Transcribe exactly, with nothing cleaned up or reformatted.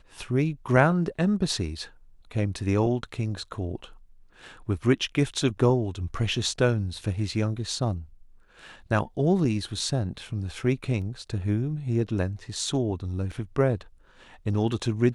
Three grand embassies came to the old king's court, with rich gifts of gold and precious stones for his youngest son. Now all these were sent from the three kings to whom he had lent his sword and loaf of bread, in order to rid